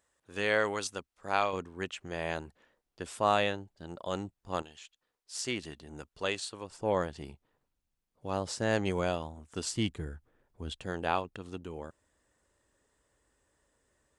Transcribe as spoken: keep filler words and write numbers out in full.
There was the proud rich man, defiant and unpunished, seated in the place of authority, while Samuel, the seeker, was turned out of the door.